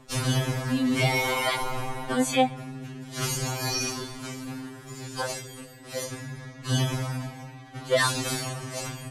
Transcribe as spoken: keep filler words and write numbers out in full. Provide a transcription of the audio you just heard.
多谢。